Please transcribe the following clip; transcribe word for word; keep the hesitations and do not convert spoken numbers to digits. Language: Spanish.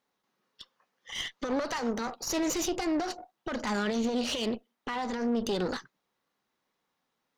Por lo tanto, se necesitan dos portadores del gen para transmitirla.